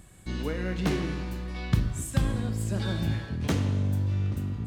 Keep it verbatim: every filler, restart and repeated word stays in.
Where are you, son of sun?